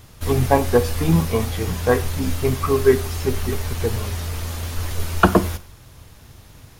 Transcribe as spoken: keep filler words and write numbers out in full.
In fact, the steam engine slightly improved significantly.